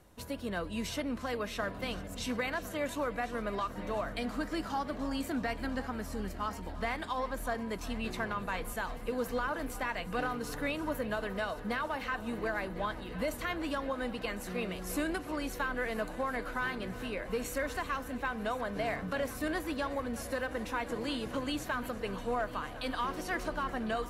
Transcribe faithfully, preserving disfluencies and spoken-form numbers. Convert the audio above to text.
Sticky note, you shouldn't play with sharp things. She ran upstairs to her bedroom and locked the door, and quickly called the police and begged them to come as soon as possible. Then, all of a sudden, the T V turned on by itself. It was loud and static, but on the screen was another note. Now I have you where I want you. This time, the young woman began screaming. Soon, the police found her in a corner crying in fear. They searched the house and found no one there. But as soon as the young woman stood up and tried to leave, police found something horrifying. An officer took off a note